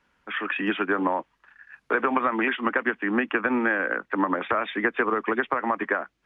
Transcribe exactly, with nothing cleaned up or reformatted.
Θα σου εξηγήσω τι εννοώ. Πρέπει όμως να μιλήσουμε κάποια στιγμή και δεν είναι θέμα με εσάς για τις ευρωεκλογές πραγματικά.